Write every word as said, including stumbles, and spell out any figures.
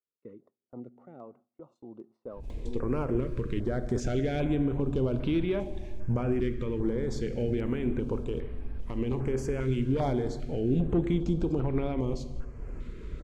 Tronarla, porque ya que salga alguien mejor que Valkyria, va directo a doble ese, obviamente, porque a menos que sean iguales o un poquitito mejor nada más,